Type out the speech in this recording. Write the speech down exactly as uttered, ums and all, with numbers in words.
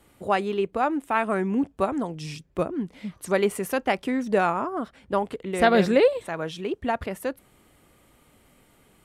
broyer les pommes, faire un mou de pomme, donc du jus de pomme. Tu vas laisser ça, ta cuve dehors. Donc le, ça va le, geler? Ça va geler. Puis là, après ça,